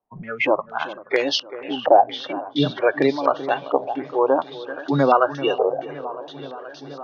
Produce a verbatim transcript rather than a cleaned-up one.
el meu germà, que és un ranci i em recrema la sang com si fora una bala fiadora.